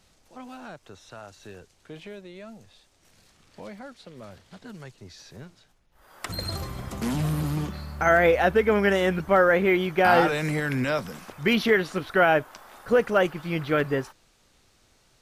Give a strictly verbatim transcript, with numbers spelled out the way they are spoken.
Why do I have to size it? Because you're the youngest. Boy, hurt somebody. That doesn't make any sense. Alright, I think I'm going to end the part right here, you guys. I didn't hear nothing. Be sure to subscribe. Click like if you enjoyed this.